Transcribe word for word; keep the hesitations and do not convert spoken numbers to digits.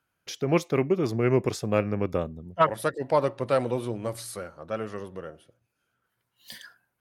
Чи це можете робити з моїми персональними даними? Так, про всякий випадок питаємо дозвіл на все, а далі вже розберемося.